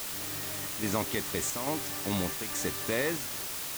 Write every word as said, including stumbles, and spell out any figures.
Les enquêtes récentes ont montré que cette thèse